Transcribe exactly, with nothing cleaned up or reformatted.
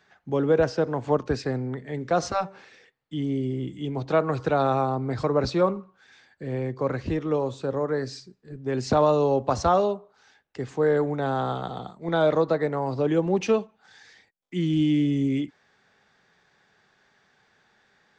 volver a hacernos fuertes en, en casa y, y mostrar nuestra mejor versión, eh, corregir los errores del sábado pasado, que fue una, una derrota que nos dolió mucho, y